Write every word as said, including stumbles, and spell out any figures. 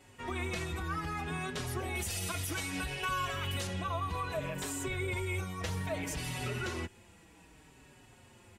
Without a trace, I dream the night I can only see your face.